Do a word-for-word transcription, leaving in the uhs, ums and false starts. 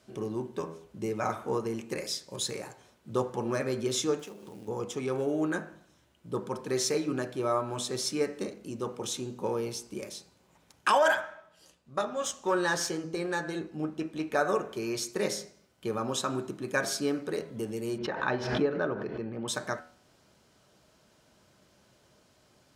producto debajo del tres, o sea, dos por nueve, dieciocho, pongo ocho, llevo una, dos por tres, seis, una que llevábamos es siete y dos por cinco es diez. Ahora, vamos con la centena del multiplicador, que es tres, que vamos a multiplicar siempre de derecha a izquierda, lo que tenemos acá.